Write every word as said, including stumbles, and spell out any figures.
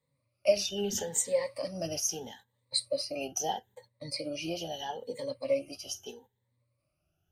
És llicenciat en medicina, especialitzat en cirurgia general i de l'aparell digestiu.